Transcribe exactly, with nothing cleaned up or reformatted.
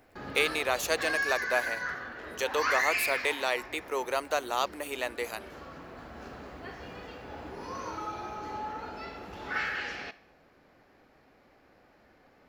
ਇਹ ਨਿਰਾਸ਼ਾਜਨਕ ਲੱਗਦਾ ਹੈ ਜਦੋਂ ਗਾਹਕ ਸਾਡੇ ਲਾਇਲਟੀ ਪ੍ਰੋਗਰਾਮ ਦਾ ਲਾਭ ਨਹੀਂ ਲੈਂਦੇ ਹਨ।